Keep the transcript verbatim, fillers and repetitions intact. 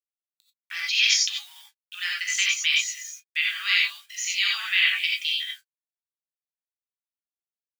Allí estuvo durante seis meses, pero luego decidió volver a Argentina.